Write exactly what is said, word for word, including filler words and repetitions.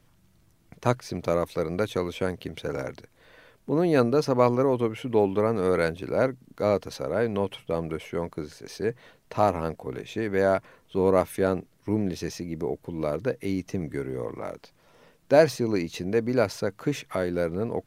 Taksim taraflarında çalışan kimselerdi. Bunun yanında sabahları otobüsü dolduran öğrenciler Galatasaray, Notre Dame de Sion Kız Lisesi, Tarhan Koleji veya Zorafyan Rum Lisesi gibi okullarda eğitim görüyorlardı. Ders yılı içinde bilhassa kış aylarının